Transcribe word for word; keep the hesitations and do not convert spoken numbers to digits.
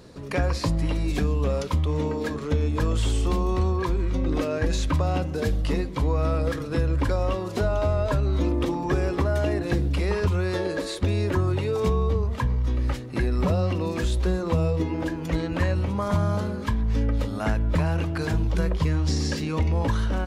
Castillo, la torre, yo soy la espada que guarda el caudal, tú el aire que respiro yo y la luz de la luna en el mar, la garganta que ansío mojar.